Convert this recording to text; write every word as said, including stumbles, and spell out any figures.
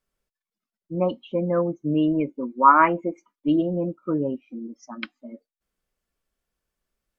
Nature knows me as the wisest being in creation, the sun said.